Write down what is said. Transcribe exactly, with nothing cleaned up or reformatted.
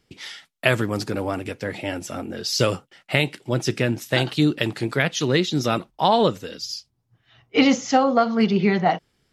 everyone's going to want to get their hands on this. So, Hank, once again, thank you and congratulations on all of this. It is so lovely to hear that.